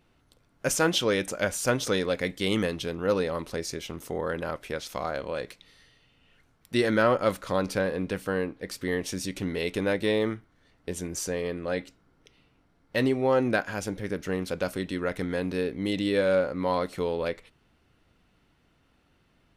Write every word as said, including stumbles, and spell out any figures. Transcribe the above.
essentially, it's essentially like a game engine really on PlayStation four and now P S five. Like, the amount of content and different experiences you can make in that game is insane. Like, anyone that hasn't picked up Dreams, I definitely do recommend it. Media Molecule, like,